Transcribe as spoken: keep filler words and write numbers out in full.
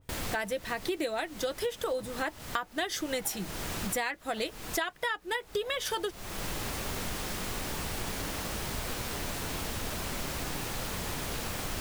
কাজে ফাঁকি দেওয়ার যথেষ্ট অজুহাত আপনার শুনেছি, যার ফলে চাপটা আপনার টিমের সদস্য।